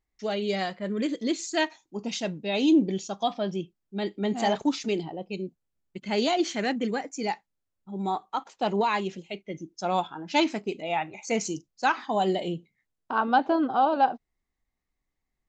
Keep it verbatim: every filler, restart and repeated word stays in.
شوية كانوا لسه متشبعين بالثقافة دي، ما انسلخوش منها. لكن بتهيألي الشباب دلوقتي لا، هم أكثر وعي في الحتة دي بصراحة. أنا شايفة كده يعني، إحساسي صح ولا إيه؟ عامة اه لا